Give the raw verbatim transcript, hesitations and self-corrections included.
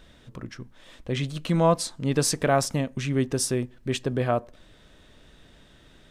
Doporučuji. Takže díky moc, mějte se krásně, užívejte si, běžte běhat.